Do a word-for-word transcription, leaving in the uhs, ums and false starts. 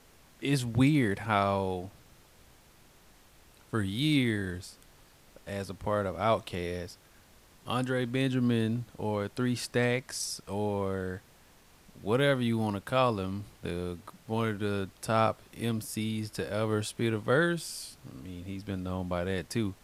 it's weird how for years as a part of Outkast, Andre Benjamin or Three Stacks or whatever you want to call him, the one of the top M Cs to ever spit a verse. I mean, he's been known by that too.